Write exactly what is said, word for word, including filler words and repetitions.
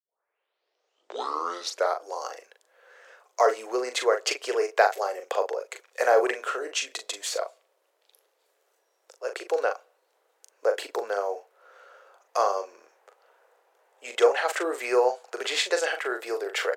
Where is that line? Are you willing to articulate that line in public? And I would encourage you to do so. Let people know. Let people know. Um, you don't have to reveal, the magician doesn't have to reveal their trick.